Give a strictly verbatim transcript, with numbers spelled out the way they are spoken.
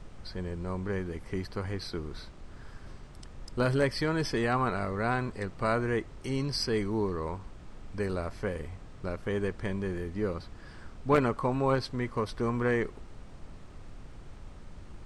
en el nombre de Cristo Jesús. Las lecciones se llaman Abraham, el padre inseguro de la fe. La fe depende de Dios. Bueno, como es mi costumbre,